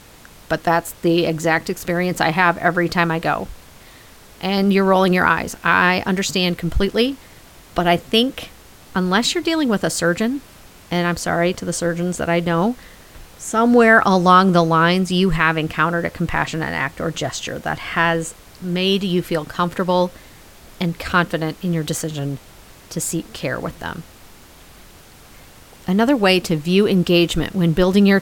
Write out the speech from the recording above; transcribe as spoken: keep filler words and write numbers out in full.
But that's the exact experience I have every time I go. And you're rolling your eyes. I understand completely, but I think unless you're dealing with a surgeon, and I'm sorry to the surgeons that I know, somewhere along the lines you have encountered a compassionate act or gesture that has made you feel comfortable and confident in your decision to seek care with them. Another way to view engagement when building your